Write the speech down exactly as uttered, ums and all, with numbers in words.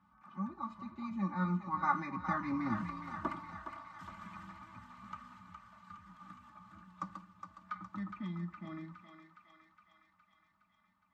And we're gonna stick these in the oven for about maybe thirty minutes. fifteen, twenty, twenty.